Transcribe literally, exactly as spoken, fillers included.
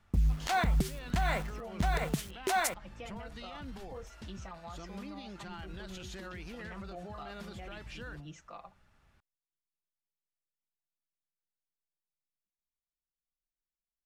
Toward the end board. Some meeting time necessary here for the four men in the striped shirt.